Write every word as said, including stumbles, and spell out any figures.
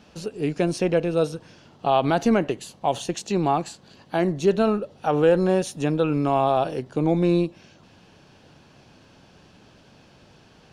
You can say that is as uh, mathematics of sixty marks, and general awareness, general uh, economy,